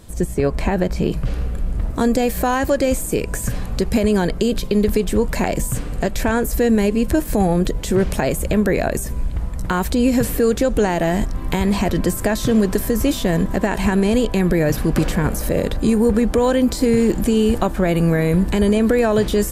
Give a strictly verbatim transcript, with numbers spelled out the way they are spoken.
to seal cavity. On day five or day six, depending on each individual case, a transfer may be performed to replace embryos. After you have filled your bladder and had a discussion with the physician about how many embryos will be transferred, you will be brought into the operating room and an embryologist